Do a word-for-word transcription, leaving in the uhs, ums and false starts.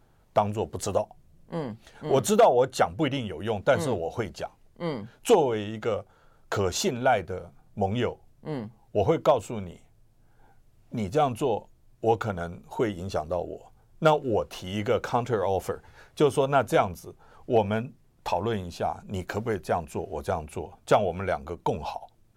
当作不知道。嗯，嗯我知道我讲不一定有用，但是我会讲。嗯，作为一个可信赖的盟友，嗯，我会告诉你，你这样做，我可能会影响到我。那我提一个 counter offer， 就是说，那这样子，我们讨论一下，你可不可以这样做，我这样做，这样我们两个共好。